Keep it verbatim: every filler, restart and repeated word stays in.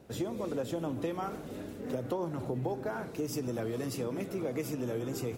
Con relación a un tema que a todos nos convoca, que es el de la violencia doméstica, que es el de la violencia de